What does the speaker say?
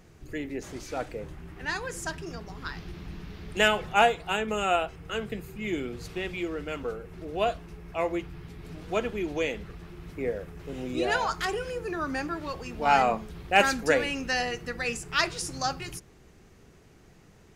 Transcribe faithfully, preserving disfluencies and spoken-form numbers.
previously sucking. And I was sucking a lot. Now, I, I'm uh, I'm confused. Maybe you remember. What are we? What did we win here when we? You know, uh, I don't even remember what we won. Wow, that's from great. Doing the the race. I just loved it.